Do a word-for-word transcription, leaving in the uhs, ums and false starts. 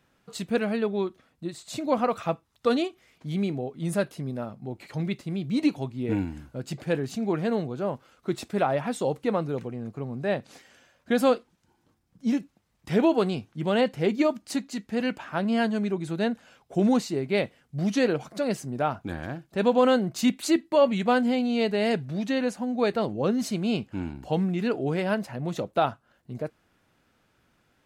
집회를 하려고 이제 신고를 하러 갔더니 이미 뭐 인사팀이나 뭐 경비팀이 미리 거기에 음. 집회를 신고를 해놓은 거죠. 그 집회를 아예 할 수 없게 만들어버리는 그런 건데 그래서 일, 대법원이 이번에 대기업 측 집회를 방해한 혐의로 기소된 고모 씨에게 무죄를 확정했습니다. 네. 대법원은 집시법 위반 행위에 대해 무죄를 선고했던 원심이 음. 법리를 오해한 잘못이 없다. 그러니까